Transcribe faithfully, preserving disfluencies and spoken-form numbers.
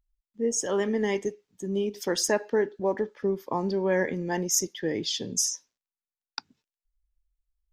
This eliminated the need for separate waterproof underwear in many situations.